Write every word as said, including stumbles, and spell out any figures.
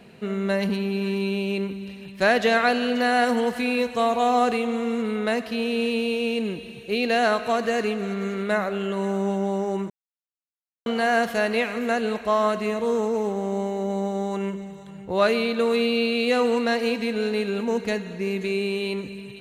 مهين فجعلناه في قرار مكين إلى قدر معلوم فنعم القادرون ويل يومئذ للمكذبين